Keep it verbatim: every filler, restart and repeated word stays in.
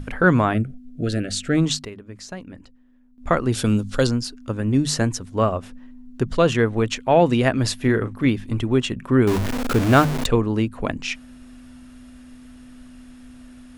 but her mind was in a strange state of excitement, partly from the presence of a new sense of love, the pleasure of which all the atmosphere of grief into which it grew could not totally quench.